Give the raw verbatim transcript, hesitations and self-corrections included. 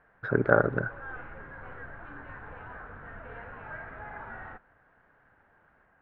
Exactamente.